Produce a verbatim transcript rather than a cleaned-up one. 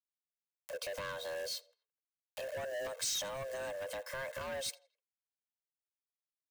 The two thousands. It wouldn't look so good with our current colors.